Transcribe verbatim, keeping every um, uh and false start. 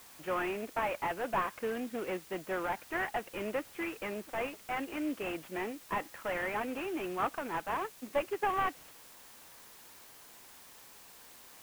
joined by Eva Bakun, who is the Director of Industry Insight and Engagement at Clarion Gaming. Welcome, Eva. Thank you so much.